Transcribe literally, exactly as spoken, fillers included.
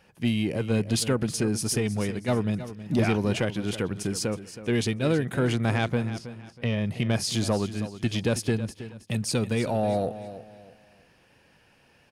the uh, the disturbances the same way the government yeah. is able to attract the disturbances. So there is another incursion that happens, and he messages all the Digidestined, and so they all